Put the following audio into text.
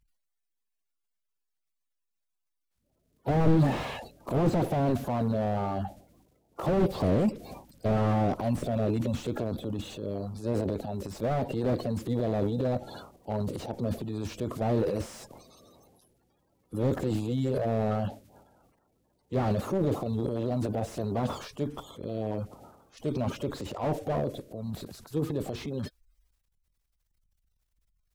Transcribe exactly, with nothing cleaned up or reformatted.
Ähm, großer Fan von äh, Coldplay. Äh, eins meiner Lieblingsstücke, natürlich äh, sehr, sehr bekanntes Werk. Jeder kennt Viva la Vida. Und ich habe mir für dieses Stück, weil es wirklich wie äh, ja, eine Fuge von Johann Sebastian Bach Stück, äh, Stück nach Stück sich aufbaut und es so viele verschiedene